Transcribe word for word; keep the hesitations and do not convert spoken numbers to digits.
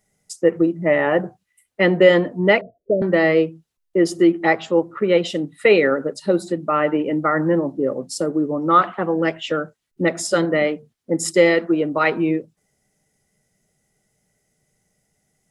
that we've had. And then next Sunday is the actual creation fair that's hosted by the Environmental Guild. So we will not have a lecture next Sunday. Instead, we invite you